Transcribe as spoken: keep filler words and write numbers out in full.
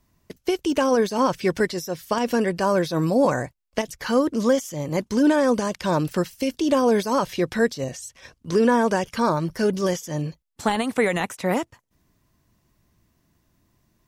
fifty dollars off your purchase of five hundred dollars or more. That's code LISTEN at Blue Nile dot com for fifty dollars off your purchase. Blue Nile dot com, code LISTEN. Planning for your next trip?